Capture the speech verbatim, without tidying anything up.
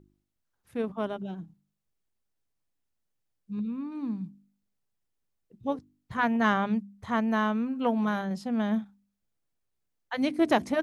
ฟิลพอแล้วแบบอืมพวกทานน้ำทานน้ำลงมาใช่ไหมอันนี้คือจากเทือก